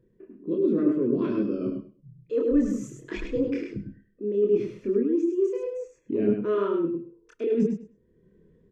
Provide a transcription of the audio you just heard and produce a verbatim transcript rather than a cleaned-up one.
Glow was around for a while, though. It was, I think, maybe three seasons? Yeah. Um, and it was